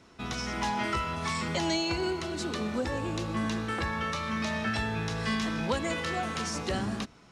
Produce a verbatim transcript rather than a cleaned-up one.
in the usual way, and when it was done